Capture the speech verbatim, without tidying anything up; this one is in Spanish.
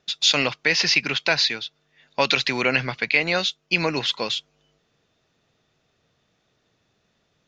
son los peces y crustáceos, otros tiburones más pequeños y moluscos.